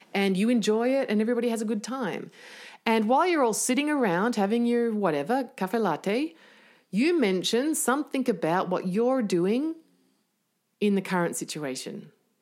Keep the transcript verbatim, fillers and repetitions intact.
and you enjoy it and everybody has a good time. And while you're all sitting around having your whatever, cafe latte, you mention something about what you're doing in the current situation.